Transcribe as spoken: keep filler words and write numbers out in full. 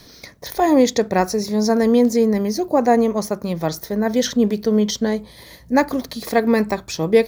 Trwają jeszcze prace związane między innymi z układaniem ostatniej warstwy nawierzchni bitumicznej na krótkich fragmentach przy obiekcie